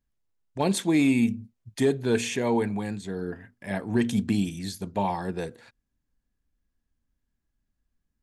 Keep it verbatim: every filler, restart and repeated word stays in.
once we did the show in Windsor at Ricky B's, the bar that